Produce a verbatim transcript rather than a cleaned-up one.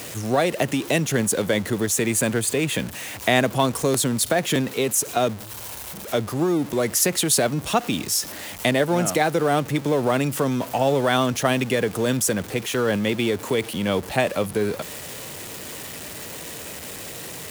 right at the entrance of Vancouver City Centre Station. And upon closer inspection, it's a a group, like six or seven puppies. And everyone's wow. gathered around. People are running from all around trying to get a glimpse and a picture and maybe a quick, you know, pet of the...